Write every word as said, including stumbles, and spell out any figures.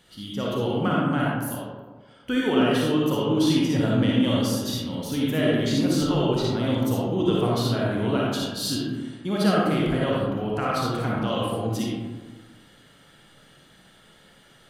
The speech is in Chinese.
题叫做慢慢走。对于我来说，走路是一件很美妙的事情哦，所以在旅行的时候，我喜欢用走路的方式来浏览城市，因为这样可以拍到很多大车看不到的风景。